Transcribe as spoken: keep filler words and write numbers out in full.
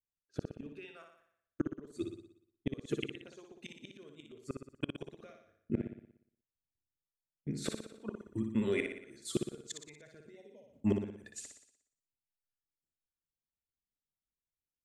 その余計なロス、要は初期的な証拠金以上にロスすることがない。そういったところを、そういった証券会社でやれば問題ないです。